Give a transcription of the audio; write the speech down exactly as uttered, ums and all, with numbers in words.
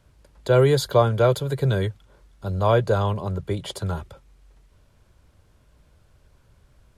Darius climbed out of the canoe and lied down on the beach to nap.